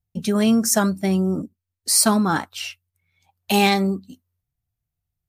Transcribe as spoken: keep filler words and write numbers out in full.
doing something so much and